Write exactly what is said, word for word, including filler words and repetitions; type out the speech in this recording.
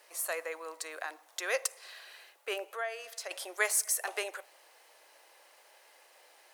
say they will do and do it. Being brave, taking risks, and being prepared